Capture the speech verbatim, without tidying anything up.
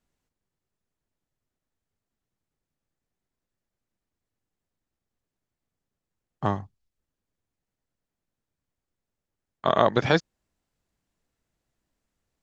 اه اه آه، بتحس